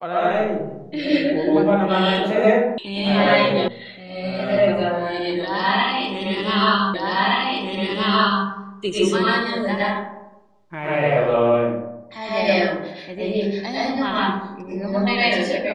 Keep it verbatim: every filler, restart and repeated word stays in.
Ở đây một phần là sẽ hai rồi đấy thế nào đấy thế nào tỷ số bao nhiêu rồi ta hai đều rồi hai đều thế thì mà hôm nay này sẽ